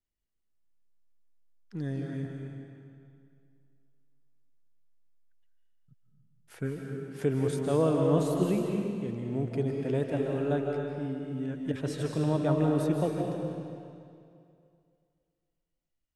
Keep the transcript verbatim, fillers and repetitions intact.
ايوه ايوه. في في المستوى المصري يعني ممكن التلاتة اللي اقول لك ي- يحسسوك ان هم بيعملوا موسيقى جدا.